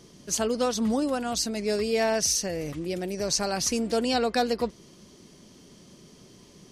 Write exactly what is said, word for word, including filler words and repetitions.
Saludos, muy buenos mediodías, eh, bienvenidos a la sintonía local de COPE.